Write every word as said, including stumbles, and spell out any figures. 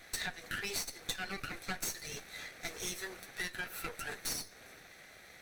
have increased internal complexity and even bigger footprints.